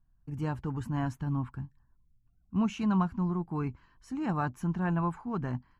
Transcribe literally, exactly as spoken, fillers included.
«Где автобусная остановка?» Мужчина махнул рукой. «Слева от центрального входа.